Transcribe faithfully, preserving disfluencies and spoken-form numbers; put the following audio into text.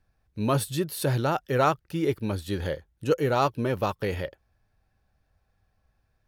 مسجد سہلہ عراق کی ایک مسجد ہے جو عراق میں واقع ہے۔